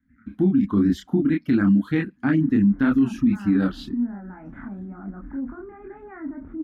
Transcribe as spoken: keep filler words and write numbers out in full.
El público descubre que la mujer ha intentado suicidarse.